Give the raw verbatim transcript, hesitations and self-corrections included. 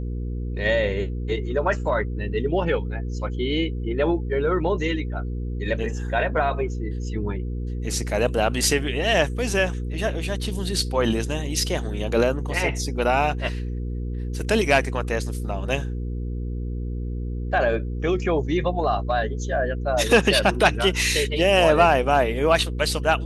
É, ele é o mais forte, né? Ele morreu, né? Só que ele é o, ele é o irmão dele, cara. Ele é, esse cara é brabo, hein, esse, esse um aí. Esse cara é brabo. E você, é, pois é. Eu já, eu já tive uns spoilers, né? Isso que é ruim. A galera não consegue é. segurar. É. Você tá ligado o que acontece no final, né? Cara, pelo que eu vi, vamos lá. Vai, a gente já, já tá. Já, já tá aqui. Já, é, vai, vai. Eu acho que vai sobrar